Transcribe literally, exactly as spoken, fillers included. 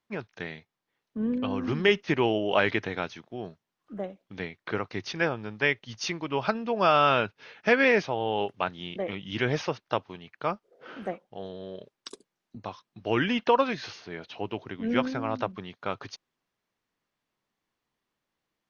년 때 어, 음, 룸메이트로 알게 돼가지고 네, 네, 그렇게 친해졌는데 이 친구도 한동안 해외에서 많이 네, 일을 했었다 보니까 네. 어, 막 멀리 떨어져 있었어요. 저도 그리고 유학생활 하다 음, 보니까 그